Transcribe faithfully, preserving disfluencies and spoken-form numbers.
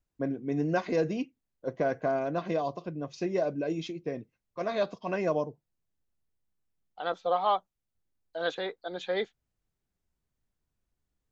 من من الناحيه دي، ك كناحيه اعتقد نفسيه قبل اي شيء تاني، كناحيه تقنيه برضه. انا بصراحه، انا شايف انا شايف